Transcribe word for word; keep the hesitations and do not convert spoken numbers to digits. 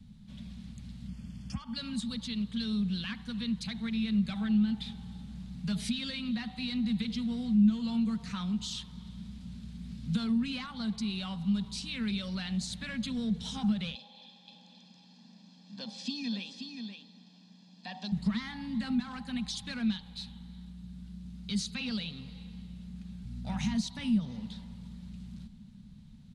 Problems which include lack of integrity in government, the feeling that the individual no longer counts, the reality of material and spiritual poverty, the feeling, feeling that the grand American experiment is failing or has failed.